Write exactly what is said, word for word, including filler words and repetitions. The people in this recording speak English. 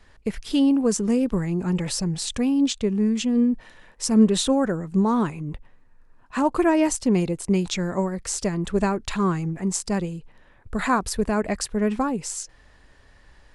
If Keene was laboring under some strange delusion, some disorder of mind, how could I estimate its nature or extent without time and study, perhaps without expert advice?